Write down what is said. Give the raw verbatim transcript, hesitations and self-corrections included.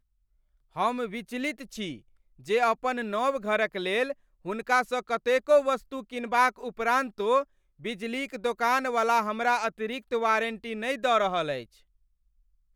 हम विचलित छी जे अपन नव घरक लेल हुनकासँ कतेको वस्तु किनबाक उपरान्तो बिजलीक दोकानवला हमरा अतिरिक्त वारंटी नहि दऽ रहल अछि।